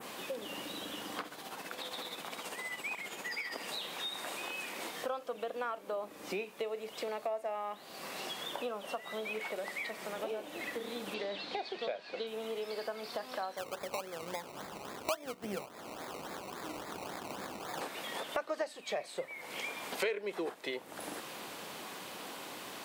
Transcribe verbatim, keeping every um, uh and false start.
Pronto Bernardo? Sì? Devo dirti una cosa, io non so come dirtelo, è successa una cosa terribile. Che è successo? Devi venire immediatamente a casa, perché poi non è. Oh mio Dio! Ma cos'è successo? Fermi tutti!